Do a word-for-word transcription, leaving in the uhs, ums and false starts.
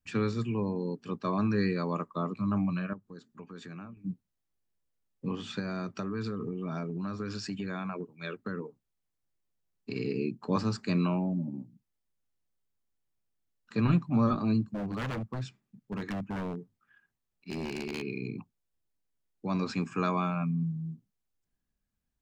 Muchas veces lo trataban de abarcar de una manera pues profesional. O sea, tal vez eh, algunas veces sí llegaban a bromear, pero eh, cosas que no, que no incomoda- incomodaran, pues, por ejemplo, eh, cuando se inflaban